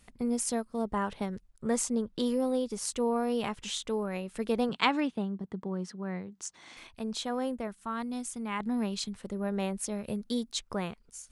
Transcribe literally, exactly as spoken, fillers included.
in a circle about him, listening eagerly to story after story, forgetting everything but the boy's words, and showing their fondness and admiration for the romancer in each glance.